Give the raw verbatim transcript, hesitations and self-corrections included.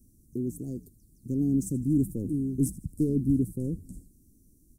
It was like, the land is so beautiful. Mm. It's very beautiful.